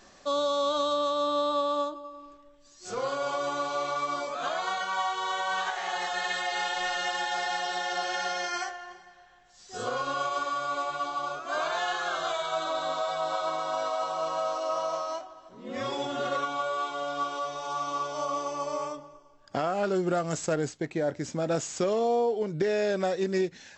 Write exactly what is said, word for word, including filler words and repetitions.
Hallo, wir bringen uns zu Respektieren, Kismada, so und der in